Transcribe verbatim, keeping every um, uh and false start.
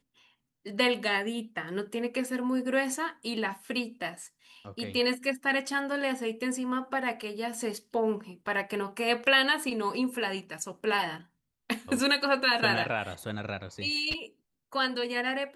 delgadita, no tiene que ser muy gruesa y la fritas. Ok. Y tienes que estar echándole aceite encima para que ella se esponje, para que no quede plana, sino infladita, soplada. Es Oh, una cosa tan suena rara. raro, suena raro, sí. Y cuando ya la arepa